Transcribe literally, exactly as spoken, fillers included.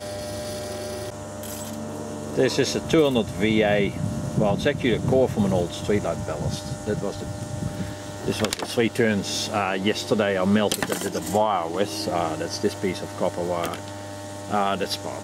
This is a two hundred V A. Well, it's actually a core from an old streetlight ballast. That was the. This was the three turns uh, yesterday I melted and did a wire with. Uh, that's this piece of copper wire. Uh, that's part.